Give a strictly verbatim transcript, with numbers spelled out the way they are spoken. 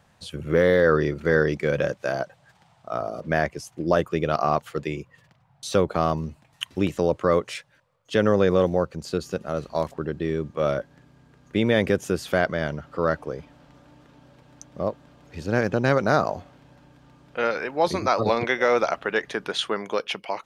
is very, very good at that. Uh, Mac is likely going to opt for the SOCOM lethal approach. Generally a little more consistent, not as awkward to do, but B-Man gets this Fat Man correctly. Well, he doesn't have it now. Uh, it wasn't that long ago that I predicted the swim glitch apocalypse.